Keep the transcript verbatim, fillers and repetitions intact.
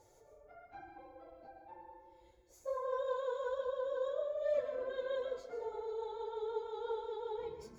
Silent night,